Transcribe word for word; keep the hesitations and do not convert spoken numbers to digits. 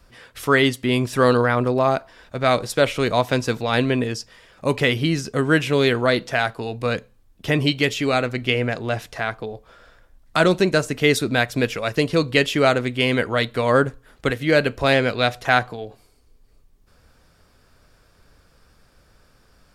phrase being thrown around a lot about especially offensive linemen is, okay, he's originally a right tackle, but can he get you out of a game at left tackle? I don't think that's the case with Max Mitchell. I think he'll get you out of a game at right guard, but if you had to play him at left tackle,